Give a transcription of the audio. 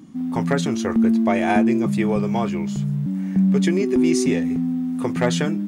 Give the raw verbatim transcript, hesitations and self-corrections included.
compression circuit by adding a few other modules. But you need the V C A, compression